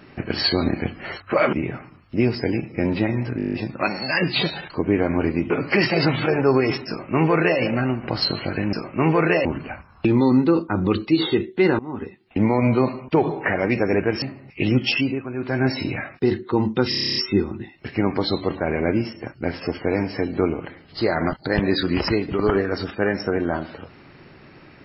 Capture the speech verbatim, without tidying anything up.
le persone per... Qua Dio. Dio sta lì piangendo, dicendo, mannaggia, scoprire l'amore di Dio. Perché stai soffrendo questo? Non vorrei, ma non posso fare niente. Non vorrei. Il mondo abortisce per amore. Il mondo tocca la vita delle persone e li uccide con l'eutanasia. Per compassione. Perché non può sopportare alla vista la sofferenza e il dolore. Chi ama prende su di sé il dolore e la sofferenza dell'altro.